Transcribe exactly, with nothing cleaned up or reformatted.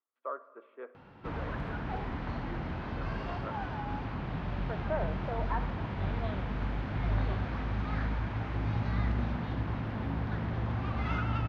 starts to shift the way. For sure. So actually,